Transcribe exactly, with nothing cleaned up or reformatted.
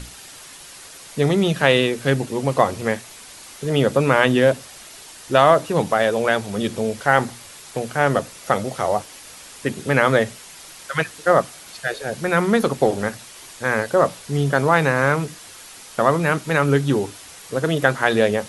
ยังไม่มีใครเคยบุกรุกมาก่อนใช่ไหมก็จะมีแบบต้นไม้เยอะแล้วที่ผมไปอะโรงแรมผมมันอยู่ตรงข้ามตรงข้ามแบบฝั่งภูเขาอะติดแม่น้ำเลยแล้วแม่น้ำก็แบบใช่ใช่แม่น้ำไม่สกปรกนะอ่าก็แบบมีการว่ายน้ำแต่ว่าแม่น้ำแม่น้ำลึกอยู่แล้วก็มีการพายเรืออย่างเงี้ย